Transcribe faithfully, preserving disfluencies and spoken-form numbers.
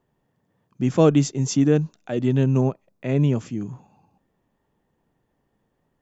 Before this incident I didn't know any of you.